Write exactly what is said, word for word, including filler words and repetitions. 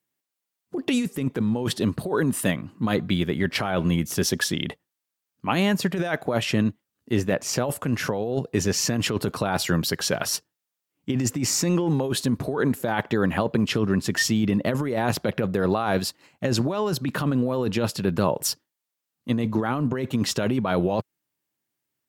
What do you think the most important thing might be that your child needs to succeed? My answer to that question is that self-control is essential to classroom success. It is the single most important factor in helping children succeed in every aspect of their lives, as well as becoming well-adjusted adults. In a groundbreaking study by Walter